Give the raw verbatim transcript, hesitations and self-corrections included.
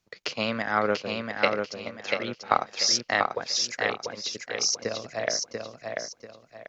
came out of came out of in three puffs and went straight into the still air, still air, still air.